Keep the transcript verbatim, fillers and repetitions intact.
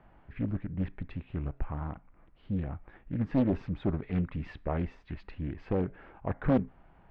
if you look at this particular part here, you can see there's some sort of empty space just here. So I could